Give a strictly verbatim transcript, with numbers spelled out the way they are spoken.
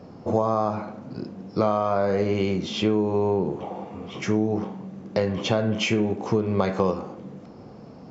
Hua Lai Siu Chiu and Chan Chew Koon Michael